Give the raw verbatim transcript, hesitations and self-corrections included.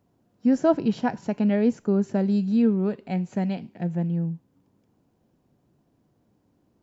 Yusof Ishak Secondary School Selegie Road and Sennett Avenue